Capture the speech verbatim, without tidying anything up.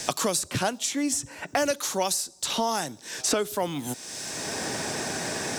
across countries and across time. So from